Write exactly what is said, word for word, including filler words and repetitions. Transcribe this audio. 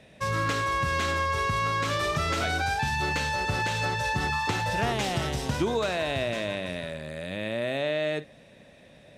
tre, due